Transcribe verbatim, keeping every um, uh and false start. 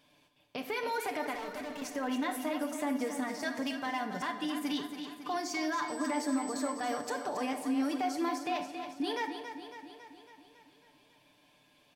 エフエム 大阪からお届けしております西国三十三所トリップアラウンドさんじゅうさん。今週はお札書のご紹介をちょっとお休みをいたしまして、にがつ